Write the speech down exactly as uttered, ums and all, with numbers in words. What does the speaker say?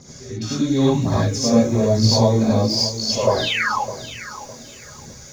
Studium eins zwei neun Zoll Last zwei.